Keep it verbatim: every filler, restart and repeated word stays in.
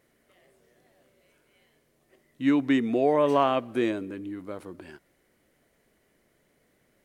You'll be more alive then than you've ever been.